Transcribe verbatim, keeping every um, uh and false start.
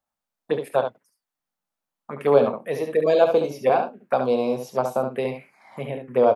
Exacto. Aunque bueno, ese tema de la felicidad también es bastante debatible.